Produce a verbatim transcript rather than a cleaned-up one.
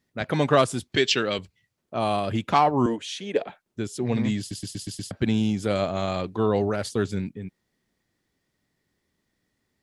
And I come across this picture of uh, Hikaru Shida, this mm-hmm. one of these Japanese uh, uh, girl wrestlers in, in